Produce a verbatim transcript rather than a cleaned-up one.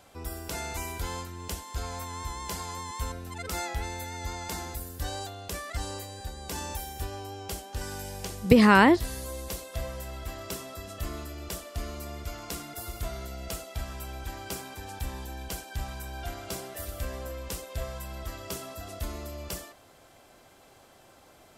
Bihar,